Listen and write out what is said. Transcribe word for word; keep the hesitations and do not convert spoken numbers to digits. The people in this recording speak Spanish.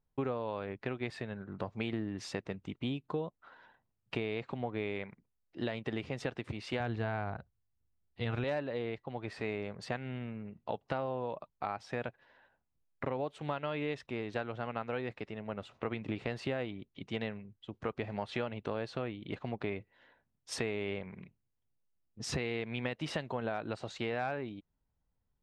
Juro, eh, creo que es en el dos mil setenta y pico, que es como que la inteligencia artificial ya, en realidad eh, es como que se, se han optado a hacer robots humanoides que ya los llaman androides, que tienen, bueno, su propia inteligencia y, y tienen sus propias emociones y todo eso, y, y es como que se, se mimetizan con la, la sociedad